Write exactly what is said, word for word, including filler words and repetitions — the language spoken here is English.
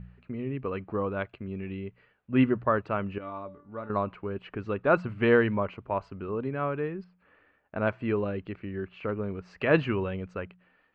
community, but like grow that community, leave your part-time job, run it on Twitch, because like that's very much a possibility nowadays. And I feel like if you're struggling with scheduling, it's like